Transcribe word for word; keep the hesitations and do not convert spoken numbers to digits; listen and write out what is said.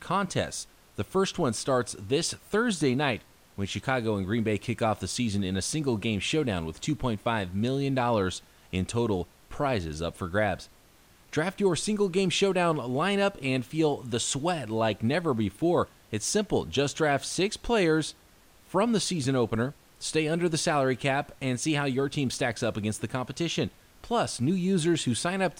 contests. The first one starts this Thursday night when Chicago and Green Bay kick off the season in a single-game showdown with two point five million dollars in total prizes up for grabs. Draft your single-game showdown lineup and feel the sweat like never before. It's simple. Just draft six players from the season opener, stay under the salary cap, and see how your team stacks up against the competition. Plus, new users who sign up